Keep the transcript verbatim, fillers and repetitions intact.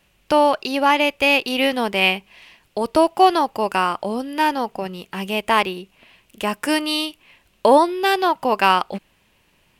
と言われているので、男の子が女の子にあげたり、逆に女の子が